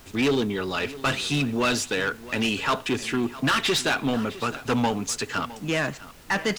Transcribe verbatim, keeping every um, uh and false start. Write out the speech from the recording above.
real in your life, but he was there and he helped you through not just that moment, but the moments to come. Yes. At the